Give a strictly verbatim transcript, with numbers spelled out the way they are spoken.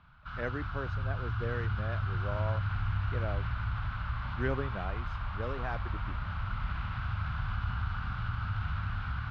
Every person that was there he met was all, you know, really nice, really happy to be